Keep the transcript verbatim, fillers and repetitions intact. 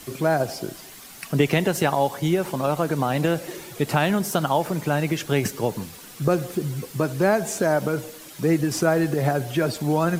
classes. Und ihr kennt das ja auch hier von eurer Gemeinde. Wir teilen uns dann auf in kleine Gesprächsgruppen. But but that Sabbath they decided to have just one